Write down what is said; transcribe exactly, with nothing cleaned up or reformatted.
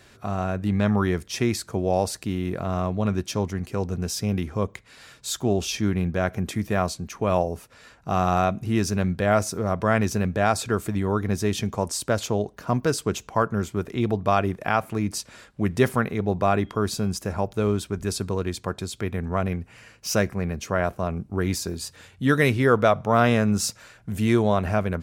uh, the memory of Chase Kowalski, uh, one of the children killed in the Sandy Hook school shooting back in two thousand twelve. Uh, he is an ambassador. Uh, Brian is an ambassador for the organization called Special Compass, which partners with able-bodied athletes with different able-bodied persons to help those with disabilities participate in running, cycling, and triathlon races. You're going to hear about Brian's view on having a